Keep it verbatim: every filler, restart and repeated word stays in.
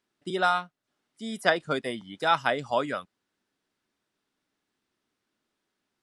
啲啦！啲仔佢哋而家喺海洋